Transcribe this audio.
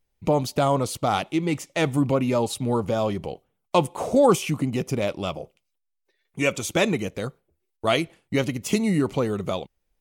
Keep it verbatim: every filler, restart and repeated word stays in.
bumps down a spot. It makes everybody else more valuable. Of course you can get to that level. You have to spend to get there, right? You have to continue your player development.